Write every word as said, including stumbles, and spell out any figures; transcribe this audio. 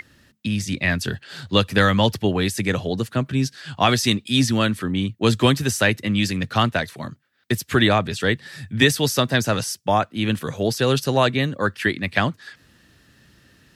Easy answer. Look, there are multiple ways to get a hold of companies. Obviously, an easy one for me was going to the site and using the contact form. It's pretty obvious, right? This will sometimes have a spot even for wholesalers to log in or create an account.